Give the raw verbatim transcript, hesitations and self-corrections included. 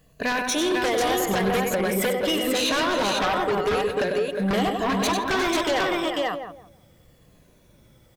प्राचीन कैलाश मंदिर परिसर के विशाल आकार को देखकर मैं चौंका रह गया।